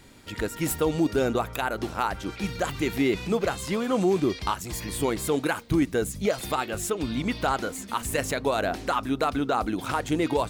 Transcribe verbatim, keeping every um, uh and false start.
Dicas que estão mudando a cara do rádio e da T V no Brasil e no mundo. As inscrições são gratuitas e as vagas são limitadas. Acesse agora w w w ponto rádio negócios